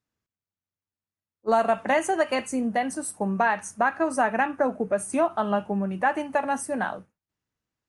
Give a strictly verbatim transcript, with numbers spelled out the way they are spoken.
La represa d'aquests intensos combats va causar gran preocupació en la comunitat internacional.